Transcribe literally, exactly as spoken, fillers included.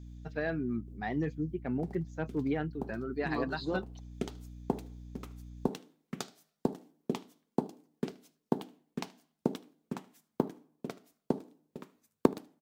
فاهم، مع ان الفلوس دي كان ممكن تسافروا بيها انتوا وتعملوا بيها حاجات احسن.